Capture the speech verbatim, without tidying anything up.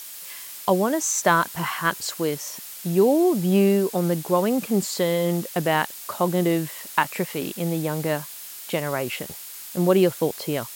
I want to start perhaps with your view on the growing concern about cognitive atrophy in the younger generation. And what are your thoughts here?